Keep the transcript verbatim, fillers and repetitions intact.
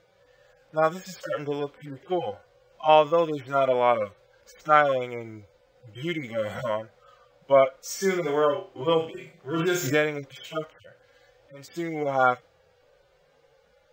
Now this is starting to look pretty cool. Although there's not a lot of styling and beauty going on, but soon the world will be. We're just getting into structure. And soon we'll have